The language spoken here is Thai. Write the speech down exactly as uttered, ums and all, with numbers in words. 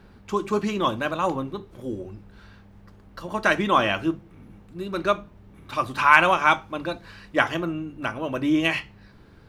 ช่วยช่วยพี่หน่อยนายมาเล่ามันก็โหเขาเข้าใจพี่หน่อยอ่ะคือนี่มันก็ฉากสุดท้ายแล้วอะครับมันก็อยากให้มันหนังออกมาดีไง